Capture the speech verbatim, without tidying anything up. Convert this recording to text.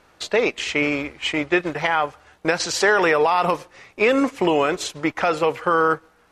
state. She she didn't have necessarily a lot of influence because of her